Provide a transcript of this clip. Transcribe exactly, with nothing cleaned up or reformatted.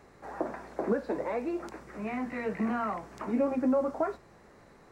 Listen, Aggie. The answer is no. You don't even know the question.